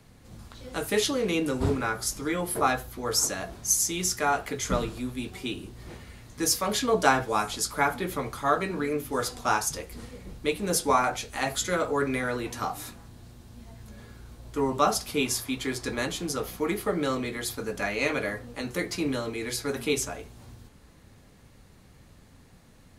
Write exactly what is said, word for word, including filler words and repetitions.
Officially named the Luminox three oh five four set, C. Scott Cottrell U V P, this functional dive watch is crafted from carbon-reinforced plastic, making this watch extraordinarily tough. The robust case features dimensions of forty-four millimeters for the diameter and thirteen millimeters for the case height.